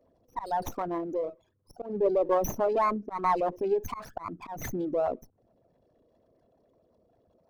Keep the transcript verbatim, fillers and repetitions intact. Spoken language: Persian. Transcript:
خلط کننده خون به لباسهایم و ملافه تختم پس می‌داد.